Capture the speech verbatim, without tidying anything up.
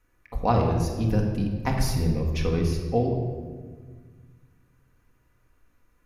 requires either the axiom of choice or